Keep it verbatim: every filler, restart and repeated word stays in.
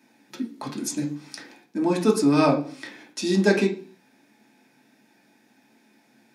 ということですね。でもう一つは、縮んだ血